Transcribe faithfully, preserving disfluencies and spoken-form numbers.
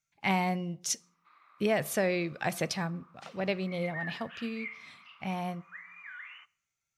And yeah, so I said to him, whatever you need, I want to help you. And